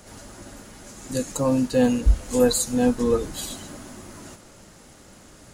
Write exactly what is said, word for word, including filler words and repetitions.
The content was nebulous.